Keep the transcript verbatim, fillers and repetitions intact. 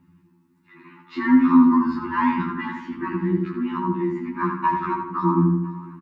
J'aimerais rendre aux Zola et remercier malgré tout les Robles par Avraham Grant.